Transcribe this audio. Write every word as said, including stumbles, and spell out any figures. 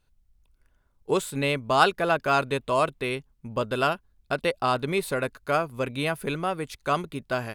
ਉਸ ਨੇ ਬਾਲ ਕਲਾਕਾਰ ਦੇ ਤੌਰ 'ਤੇ 'ਬਦਲਾ' ਅਤੇ 'ਆਦਮੀ ਸੜਕ ਕਾ' ਵਰਗੀਆਂ ਫਿਲਮਾਂ ਵਿੱਚ ਕੰਮ ਕੀਤਾ ਹੈ।